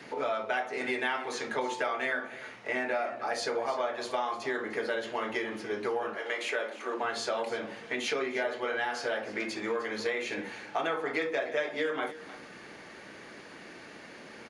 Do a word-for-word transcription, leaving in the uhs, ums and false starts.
uh, back to Indianapolis and coach down there. And uh, I said, well, how about I just volunteer, because I just want to get into the door and make sure I can prove myself and, and show you guys what an asset I can be to the organization. I'll never forget that that year, my